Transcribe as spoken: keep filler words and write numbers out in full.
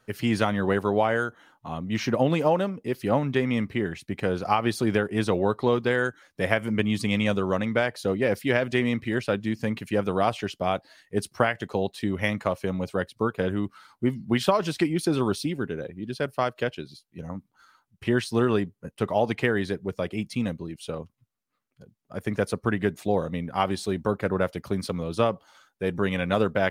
if he's on your waiver wire. Um, you should only own him if you own Dameon Pierce, because obviously there is a workload there. They haven't been using any other running back. So, yeah, if you have Dameon Pierce, I do think if you have the roster spot, it's practical to handcuff him with Rex Burkhead, who we we saw just get used as a receiver today. He just had five catches. You know, Pierce literally took all the carries at, with like eighteen, I believe. So I think that's a pretty good floor. I mean, obviously Burkhead would have to clean some of those up. They'd bring in another back